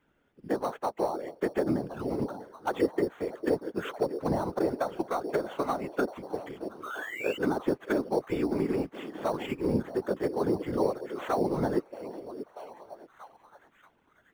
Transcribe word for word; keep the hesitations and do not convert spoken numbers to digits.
devastatoare pe termen lung. Aceste efecte își pot pune amprenta asupra personalității copilului. În acest fel, copiii umiliți sau jigniți de către colegii lor sau în unele